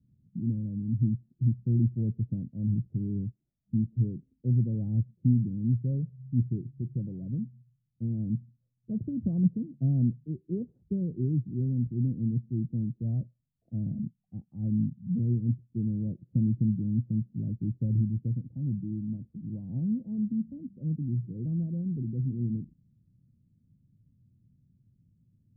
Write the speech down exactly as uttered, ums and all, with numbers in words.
You know what I mean? He's he's thirty-four percent on his career. He's hit, over the last two games, though, he's hit six of eleven, and that's pretty promising. Um, if there is real improvement in this three-point shot, um, I'm very interested in what Semi can bring, since, like we said, he just doesn't kind of do much wrong on defense. I don't think he's great on that end, but he doesn't really make